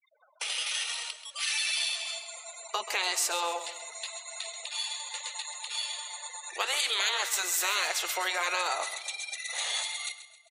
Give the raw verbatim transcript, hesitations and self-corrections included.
Okay, so what did he manage to Zax before he got up?